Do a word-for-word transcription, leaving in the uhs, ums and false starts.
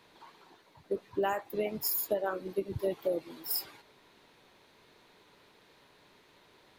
with black rings surrounding their tummies.